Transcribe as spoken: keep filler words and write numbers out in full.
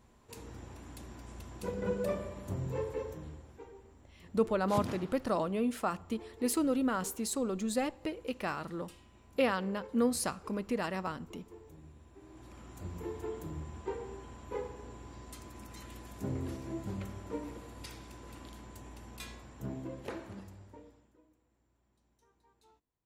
Dopo la morte di Petronio, infatti, le sono rimasti solo Giuseppe e Carlo, e Anna non sa come tirare avanti.